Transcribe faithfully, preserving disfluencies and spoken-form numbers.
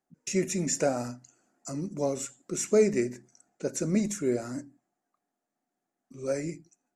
the shooting star and was persuaded that a meteorite lay